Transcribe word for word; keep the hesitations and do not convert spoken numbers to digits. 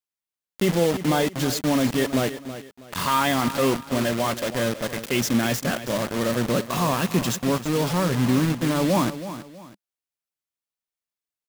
people might just want to get like high on hope when they watch like a like a Casey Neistat vlog or whatever. Be like, oh, I could just work real hard and do anything I want.